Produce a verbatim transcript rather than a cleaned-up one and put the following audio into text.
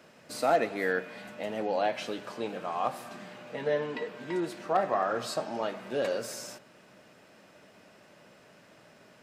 side of here, and it will actually clean it off. And then use pry bars, something like this.